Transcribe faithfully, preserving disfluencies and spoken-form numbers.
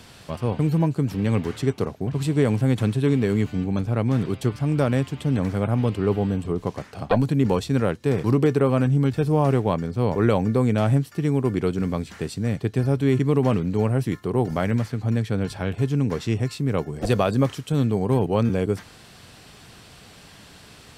와서 평소만큼 중량을 못 치겠더라고. 혹시 그 영상의 전체적인 내용이 궁금한 사람은 우측 상단에 추천 영상을 한번 둘러보면 좋을 것 같아. 아무튼 이 머신을 할 때 무릎에 들어가는 힘을 최소화하려고 하면서 원래 엉덩이나 햄스트링으로 밀어주는 방식 대신에 대퇴사두의 힘으로만 운동을 할 수 있도록 마이너머슬 커넥션을 잘 해주는 것이 핵심이라고 해. 이제 마지막 추천 운동으로 원 레그